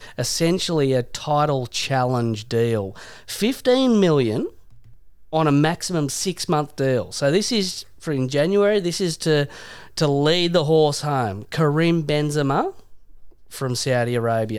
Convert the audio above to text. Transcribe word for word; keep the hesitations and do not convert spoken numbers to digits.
essentially a title challenge deal. fifteen million dollars on a maximum six-month deal. So this is for in January. This is to to lead the horse home. Karim Benzema from Saudi Arabia.